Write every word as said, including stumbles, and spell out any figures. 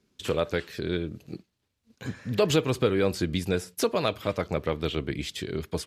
pięciolatek, dobrze prosperujący biznes. Co pana pcha tak naprawdę, żeby iść w posługę?